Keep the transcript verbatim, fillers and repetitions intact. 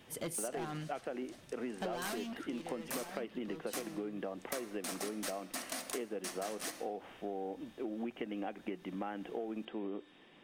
It's, so that um, is actually resulted in consumer price index actually going down, prices have been going down as a result of uh, weakening aggregate demand owing to